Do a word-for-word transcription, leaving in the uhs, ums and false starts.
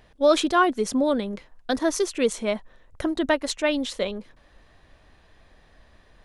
Well, she died this morning, and her sister is here, come to beg a strange thing.